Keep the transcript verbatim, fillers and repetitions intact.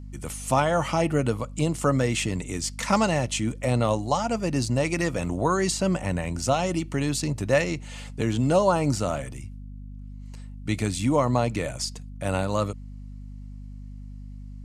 The fire hydrant of information is coming at you, and a lot of it is negative and worrisome and anxiety-producing. Today, there's no anxiety because you are my guest, and I love it.